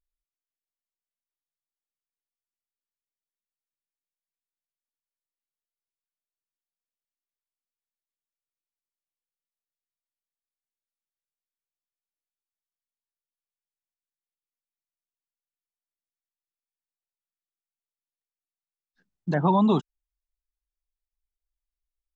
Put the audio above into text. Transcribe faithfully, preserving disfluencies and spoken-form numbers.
দেখো বন্ধু,